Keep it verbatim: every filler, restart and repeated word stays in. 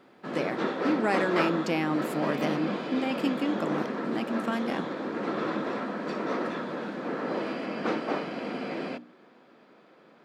There, you write her name down for them, and they can Google it, and they can find out.